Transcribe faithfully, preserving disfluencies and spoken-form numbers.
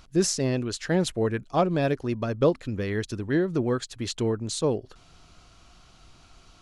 This sand was transported automatically by belt conveyors to the rear of the works to be stored and sold.